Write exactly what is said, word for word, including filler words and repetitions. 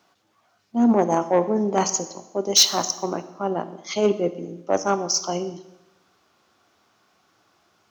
نه مادر قربون دستتون، خودش هست، کمک حالمه. خیر ببینید، بازم عذرخواهی می‌کنم.